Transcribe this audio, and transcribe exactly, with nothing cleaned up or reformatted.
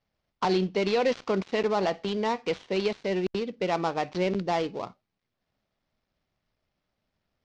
A l'interior es conserva la tina que es feia servir per a magatzem d'aigua.